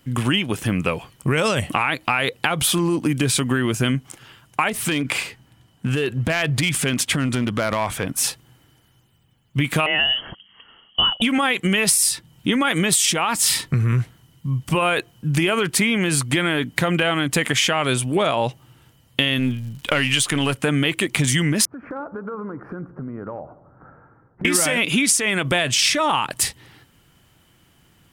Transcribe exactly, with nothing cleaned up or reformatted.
agree with him, though. Really? I, I absolutely disagree with him. I think that bad defense turns into bad offense. Because you might miss you might miss shots, mm-hmm. but the other team is going to come down and take a shot as well. And are you just going to let them make it because you missed the shot? That doesn't make sense to me at all. He's right. saying he's saying a bad shot.